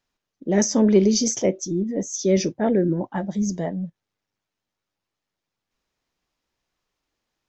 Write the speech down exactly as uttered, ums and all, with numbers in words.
L'Assemblée législative siège au Parlement à Brisbane.